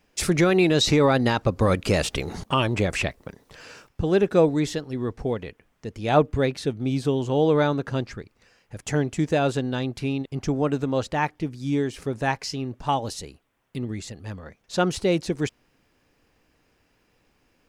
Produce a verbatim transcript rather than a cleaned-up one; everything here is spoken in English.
Thanks for joining us here on Napa Broadcasting. I'm Jeff Schechtman. Politico recently reported that the outbreaks of measles all around the country have turned two thousand nineteen into one of the most active years for vaccine policy in recent memory. Some states have